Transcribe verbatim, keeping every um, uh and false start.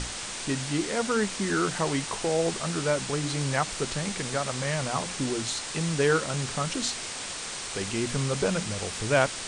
Did you ever hear how he crawled under that blazing naphtha tank and got a man out who was in there unconscious? They gave him the Bennett medal for that.